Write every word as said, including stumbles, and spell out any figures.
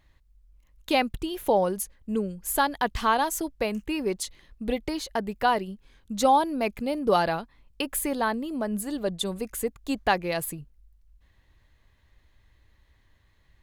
Kempty falls ਨੂੰ ਸੰਨ ਅਠਾਰਾਂ ਸੌ ਪੈਂਤੀ ਵਿੱਚ ਬ੍ਰਿਟਿਸ਼ ਅਧਿਕਾਰੀ ਜੌਨ ਮੈਕਨਿਨ ਦੁਆਰਾ ਇੱਕ ਸੈਲਾਨੀ ਮੰਜ਼ਿਲ ਵਜੋਂ ਵਿਕਸਿਤ ਕੀਤਾ ਗਿਆ ਸੀ।